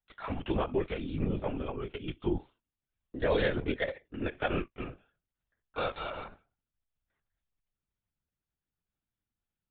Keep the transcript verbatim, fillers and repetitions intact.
Kamu tuh gak boleh kayak gini, kamu gak boleh kayak gitu. Jauh ya, lebih kayak menekan. Uh,